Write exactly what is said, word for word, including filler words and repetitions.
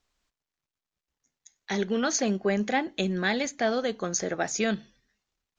Algunos se encuentran en mal estado de conservación.